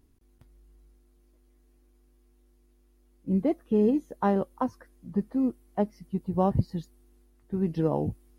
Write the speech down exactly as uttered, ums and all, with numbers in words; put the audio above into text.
In that case, I'll ask the two executive officers to withdraw.